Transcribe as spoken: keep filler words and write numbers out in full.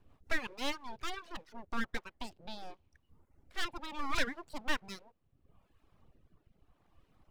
ก่อนหน้านี้ก็ยังเห็นทำตัวปกติดีใครจะไปรู้หรือว่าเขาคิดแบบนั้น